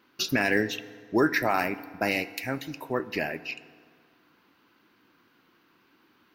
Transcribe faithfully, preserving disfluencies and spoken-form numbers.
Most matters were tried by a county court judge.